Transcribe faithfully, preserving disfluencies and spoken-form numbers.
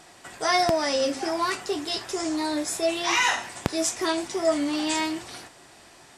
By the way, if you want to get to another city, just come to a man